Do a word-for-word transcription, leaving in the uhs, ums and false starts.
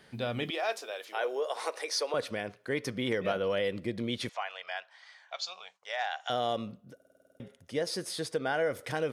And uh, maybe add to that if you want. I will. Oh, thanks so much, man. Great to be here, yeah. by the way, and good to meet you finally, man. Absolutely. Yeah. Um, I guess it's just a matter of kind of